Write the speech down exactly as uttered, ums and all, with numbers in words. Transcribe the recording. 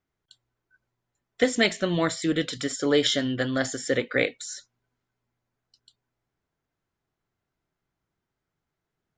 This makes them more suited to distillation than less acidic grapes.